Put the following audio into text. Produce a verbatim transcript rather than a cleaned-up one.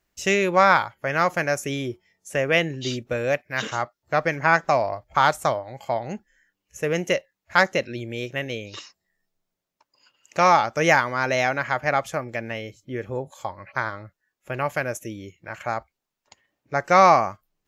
ชื่อว่า Final Fantasy เซเว่น Rebirth นะครับก็เป็นภาคต่อพาร์ทสองของเซเว่น เจ็ดภาคเจ็ด Remake นั่นเองก็ตัวอย่างมาแล้วนะครับให้รับชมกันใน YouTube ของทาง Final Fantasy นะครับแล้วก็